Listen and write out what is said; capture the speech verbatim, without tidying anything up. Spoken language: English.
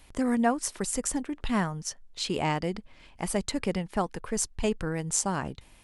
"There are notes for six hundred pounds," she added, as I took it and felt the crisp paper inside.